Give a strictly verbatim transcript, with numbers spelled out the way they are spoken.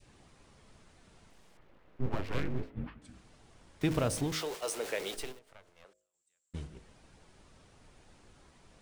Уважаемый слушатель, ты прослушал ознакомительный фрагмент.